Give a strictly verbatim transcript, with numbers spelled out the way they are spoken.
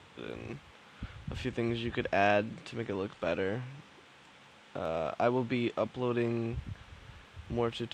and a few things you could add to make it look better. Uh, I will be uploading more tutorials